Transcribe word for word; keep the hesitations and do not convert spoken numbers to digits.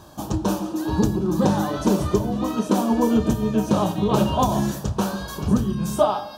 Moving around, just going inside, wanna be in this life, oh, breathe inside.